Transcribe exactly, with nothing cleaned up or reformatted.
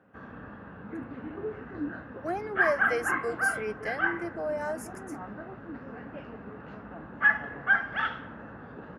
When will these books return? The boy asked.